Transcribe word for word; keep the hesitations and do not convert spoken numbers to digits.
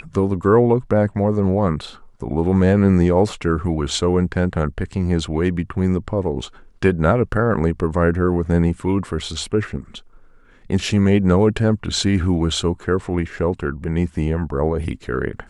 though the girl looked back more than once, the little man in the ulster, who was so intent on picking his way between the puddles, did not apparently provide her with any food for suspicions, and she made no attempt to see who was so carefully sheltered beneath the umbrella he carried.